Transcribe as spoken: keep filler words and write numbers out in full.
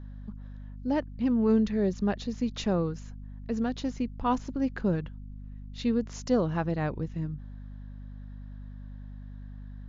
Let him wound her as much as he chose, as much as he possibly could, she would still have it out with him.